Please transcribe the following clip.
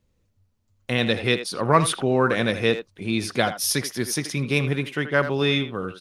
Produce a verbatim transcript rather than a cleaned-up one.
and a hit, a run scored and a hit. He's got sixteen game hitting streak, I believe, or